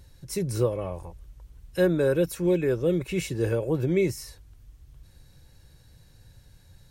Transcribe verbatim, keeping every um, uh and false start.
ad tt-id-ẓreɣ, ammer ad twaliḍ amek i cedhaɣ udem-is.